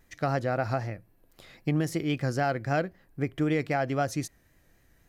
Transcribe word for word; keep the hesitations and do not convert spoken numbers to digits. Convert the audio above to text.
कहा जा रहा है। इनमें से एक हज़ार घर विक्टोरिया के आदिवासी